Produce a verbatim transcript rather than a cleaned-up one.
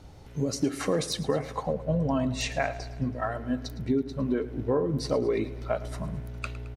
It was the first graphical online chat environment built on the WorldsAway platform.